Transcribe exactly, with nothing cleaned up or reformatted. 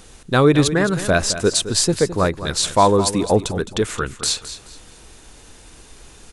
Now it is manifest that specific likeness follows the ultimate difference.